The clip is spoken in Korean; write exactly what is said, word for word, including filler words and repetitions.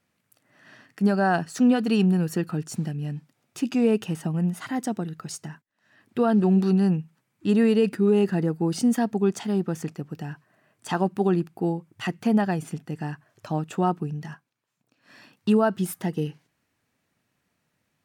그녀가 숙녀들이 입는 옷을 걸친다면 특유의 개성은 사라져버릴 것이다. 또한 농부는 일요일에 교회에 가려고 신사복을 차려입었을 때보다 작업복을 입고 밭에 나가 있을 때가 더 좋아 보인다. 이와 비슷하게